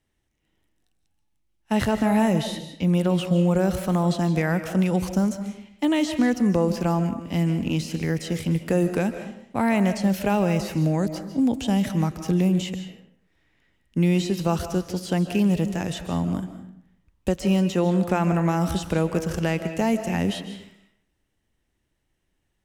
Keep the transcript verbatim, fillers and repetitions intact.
Hij gaat naar huis, inmiddels hongerig van al zijn werk van die ochtend, en hij smeert een boterham en installeert zich in de keuken, waar hij net zijn vrouw heeft vermoord om op zijn gemak te lunchen. Nu is het wachten tot zijn kinderen thuiskomen. Patty en John kwamen normaal gesproken tegelijkertijd thuis,